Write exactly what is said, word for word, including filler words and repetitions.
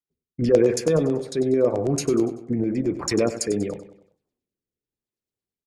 Il avait fait à monseigneur Rousselot une vie de prélat feignant.